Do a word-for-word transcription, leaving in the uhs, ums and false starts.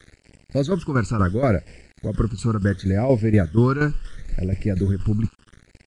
Nós vamos conversar agora com a professora Beth Leal, vereadora, ela que é do Republicano.